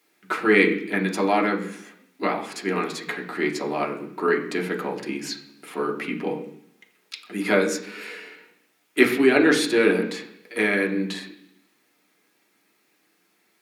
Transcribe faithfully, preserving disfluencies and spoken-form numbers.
create, and it's a lot of, well, to be honest, it creates a lot of great difficulties for people, because if we understood it and